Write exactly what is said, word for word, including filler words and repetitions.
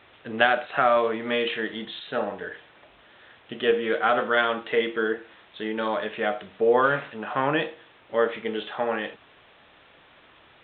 and that's how you measure each cylinder, to give you out of round taper, so you know if you have to bore and hone it or if you can just hone it.